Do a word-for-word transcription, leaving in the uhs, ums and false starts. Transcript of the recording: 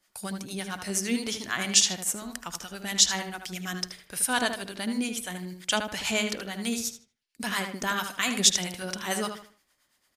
aufgrund ihrer persönlichen Einschätzung auch darüber entscheiden, ob jemand befördert wird oder nicht, seinen Job behält oder nicht, behalten darf, eingestellt wird. Also